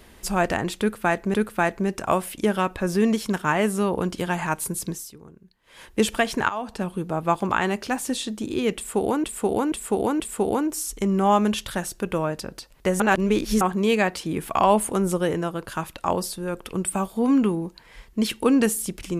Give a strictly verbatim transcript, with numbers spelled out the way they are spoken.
heute ein Stück weit mit, Stück weit mit auf ihrer persönlichen Reise und ihrer Herzensmission. Wir sprechen auch darüber, warum eine klassische Diät für uns, für uns, für uns, für uns enormen Stress bedeutet, der sich auch negativ auf unsere innere Kraft auswirkt und warum du nicht undiszipliniert